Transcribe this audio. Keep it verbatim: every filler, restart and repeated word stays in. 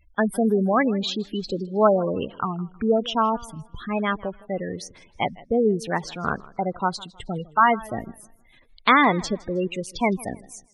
On Sunday morning, she feasted royally on veal chops and pineapple fritters at Billy's restaurant at a cost of twenty-five cents, and tipped the waitress ten cents.